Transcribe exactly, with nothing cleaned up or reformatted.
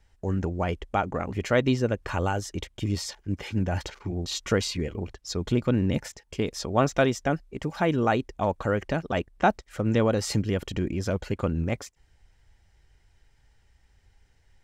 on the white background. If you try these other colors, it gives you something that will stress you a lot. So click on next. Okay, so once that is done, it will highlight our character like that. From there, what I simply have to do is I'll click on next.